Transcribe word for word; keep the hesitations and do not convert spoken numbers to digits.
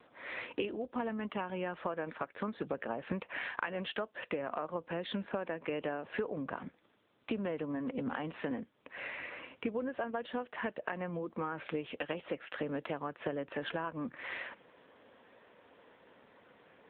E U-Parlamentarier fordern fraktionsübergreifend einen Stopp der europäischen Fördergelder für Ungarn. Die Meldungen im Einzelnen. Die Bundesanwaltschaft hat eine mutmaßlich rechtsextreme Terrorzelle zerschlagen.